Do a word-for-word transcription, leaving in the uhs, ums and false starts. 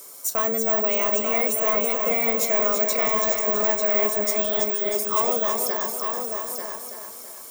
was finding their way out of here, so I went there and showed all the traps and levers and chains and just all of that stuff. All of that stuff.